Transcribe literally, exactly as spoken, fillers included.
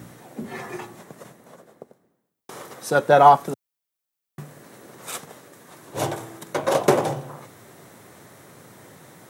Set that off to the